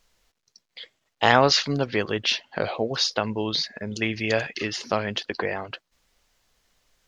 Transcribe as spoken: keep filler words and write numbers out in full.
Hours from the village, her horse stumbles and Livia is thrown to the ground.